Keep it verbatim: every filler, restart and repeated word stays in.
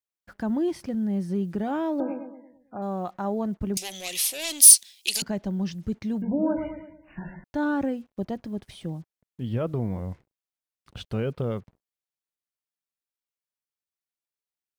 легкомысленная, заигралась, а, а он по-любому Альфонс, и какая-то может быть любовь со старой, вот это вот все. Я думаю, что это